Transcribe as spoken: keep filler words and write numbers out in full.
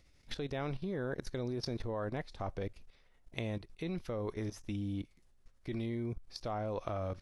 Actually, down here, it's going to lead us into our next topic, and info is the G N U style of